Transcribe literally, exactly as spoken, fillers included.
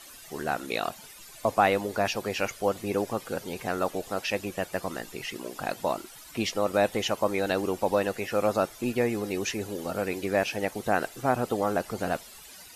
hullám miatt. A pályamunkások és a sportbírók a környéken lakóknak segítettek a mentési munkákban. Kis Norbert és a Kamion Európa bajnoki sorozat így a júniusi hungaroringi versenyek után várhatóan legközelebb